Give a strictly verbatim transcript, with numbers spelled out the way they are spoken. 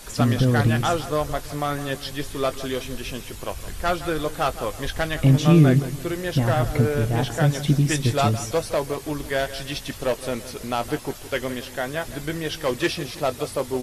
za mieszkanie aż do maksymalnie trzydziestu lat, czyli osiemdziesiąt procent. Każdy lokator mieszkania komunalnego, który mieszka w mieszkaniu przez pięć lat, dostałby ulgę trzydzieści procent na wykup tego mieszkania. Gdyby mieszkał dziesięć lat, dostałby